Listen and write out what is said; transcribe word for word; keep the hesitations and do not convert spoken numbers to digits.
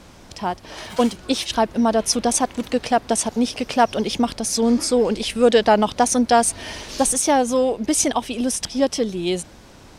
hat. Und ich schreibe immer dazu, das hat gut geklappt, das hat nicht geklappt und ich mache das so und so und ich würde da noch das und das. Das ist ja so ein bisschen auch wie Illustrierte lesen.